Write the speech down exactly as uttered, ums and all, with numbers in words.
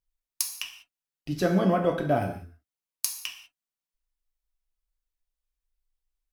Tich ang'wen wadok dala.